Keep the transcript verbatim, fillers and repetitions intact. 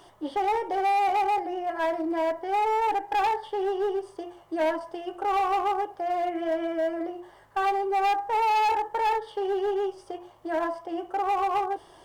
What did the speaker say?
Ще дели арня тер прачиси, ясти кроте вели, арня тер прачиси, ясти кроте.